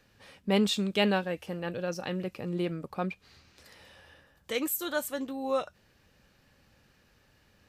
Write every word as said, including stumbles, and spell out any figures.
Menschen generell kennenlernt oder so Einblick in Leben bekommt. Denkst du, dass wenn du